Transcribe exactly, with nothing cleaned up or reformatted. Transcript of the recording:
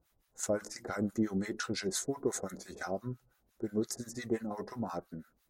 Falls Sie kein biometrisches Foto von sich haben, benutzen Sie den Automaten.